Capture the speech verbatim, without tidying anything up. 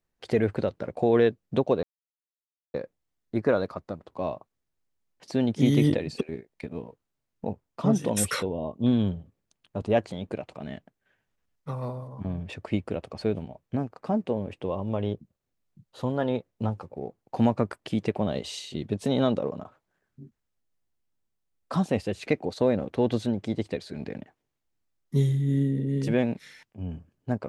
着てる服だったら、これどこでいくらで買ったのとか、普通に聞いてきたりするけど、もう関東の人は、うん。あと家賃いくらとかね、ああ、うん、食費いくらとかそういうのも、なんか関東の人はあんまりそんなになんかこう、細かく聞いてこないし、別になんだろうな。関西の人たち結構そういうのを唐突に聞いてきたりするんだよね。ええ自分、うん、なんか